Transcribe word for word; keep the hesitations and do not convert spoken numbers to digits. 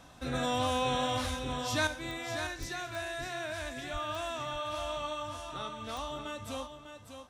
شبیه شبه یا هم نام تو